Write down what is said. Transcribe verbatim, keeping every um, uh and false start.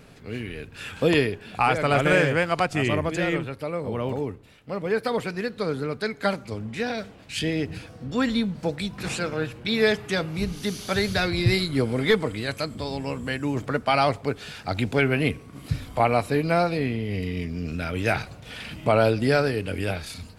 Muy bien. Oye, hasta las vale. tres. Venga, Pachi. Hasta, Pachi. hasta luego. Agur, agur. Bueno, pues ya estamos en directo desde el Hotel Carlton. Ya se huele un poquito, se respira este ambiente pre-navideño. ¿Por qué? Porque ya están todos los menús preparados. Pues aquí puedes venir para la cena de Navidad, para el día de Navidad,